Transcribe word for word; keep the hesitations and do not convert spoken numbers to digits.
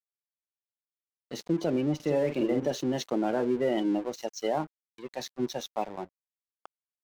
Hezkuntza Ministerioarekin lehentasunezko norabideen negoziatzea, irakaskuntza esparruan.